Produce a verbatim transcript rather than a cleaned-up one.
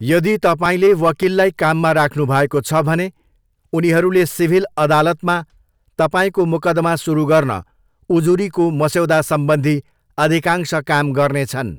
यदि तपाईँले वकिललाई काममा राख्नुभएको छ भने, उनीहरूले सिभिल अदालतमा तपाईँको मुकदमा सुरु गर्न उजुरीको मस्यौदासम्बन्धी अधिकांश काम गर्नेछन्।